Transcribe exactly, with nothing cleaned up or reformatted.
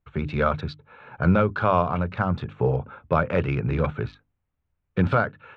graffiti artist, and no car unaccounted for by Eddie in the office. In fact,